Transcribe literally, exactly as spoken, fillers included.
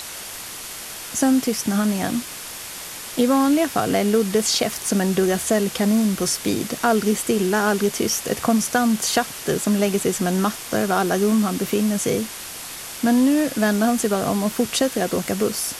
Sen tystnar han igen. I vanliga fall är Luddes käft som en Duracell-kanin på speed. Aldrig stilla, aldrig tyst. Ett konstant chatter som lägger sig som en matta över alla rum han befinner sig i. Men nu vänder han sig bara om och fortsätter att åka buss.